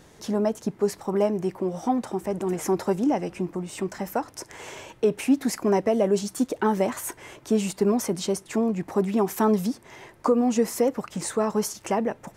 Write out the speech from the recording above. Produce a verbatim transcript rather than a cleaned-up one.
kilomètres qui posent problème dès qu'on rentre en fait dans les centres-villes avec une pollution très forte. Et puis tout ce qu'on appelle la logistique inverse, qui est justement cette gestion du produit en fin de vie. Comment je fais pour qu'il soit recyclable, pour